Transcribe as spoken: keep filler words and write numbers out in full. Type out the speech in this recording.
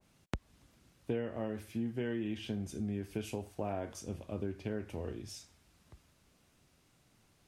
There are a few variations in the official flags of other territories.